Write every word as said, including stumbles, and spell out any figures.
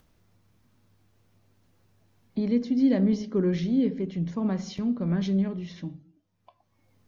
Il étudie la musicologie et fait une formation comme ingénieur du son.